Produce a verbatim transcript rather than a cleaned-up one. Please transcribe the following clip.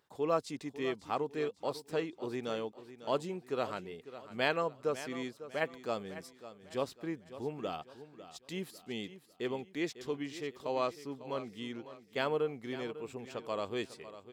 খোলা চিঠিতে ভারতের অস্থায়ী অধিনায়ক Ajinkya Rahane, man of the series Pat Cummins, Jasprit Bumrah, Steve Smith এবং টেস্ট অভিষেক হওয়া শুভমন গিল, ক্যামেরন গ্রিনের প্রশংসা করা হয়েছে।